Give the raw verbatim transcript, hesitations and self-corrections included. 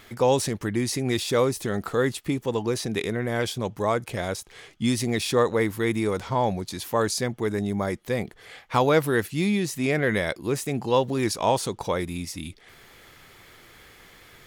goals in producing this show is to encourage people to listen to international broadcasts using a shortwave radio at home, which is far simpler than you might think. However, if you use the internet, listening globally is also quite easy.